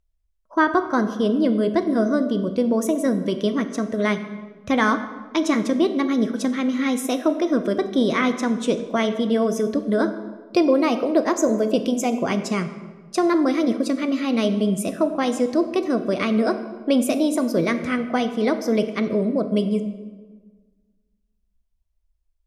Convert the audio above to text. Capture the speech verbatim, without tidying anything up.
Khoa Park còn khiến nhiều người bất ngờ hơn vì một tuyên bố xanh rờn về kế hoạch trong tương lai. Theo đó, anh chàng cho biết năm hai nghìn không trăm hai mươi hai sẽ không kết hợp với bất kỳ ai trong chuyện quay video YouTube nữa. Tuyên bố này cũng được áp dụng với việc kinh doanh của anh chàng. Trong năm mới hai nghìn không trăm hai mươi hai này, mình sẽ không quay YouTube kết hợp với ai nữa. Mình sẽ đi xong rồi lang thang quay vlog du lịch ăn uống một mình như